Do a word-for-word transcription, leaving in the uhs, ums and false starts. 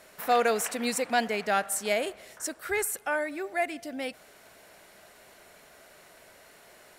photos to music monday dot c a. So Chris, are you ready to make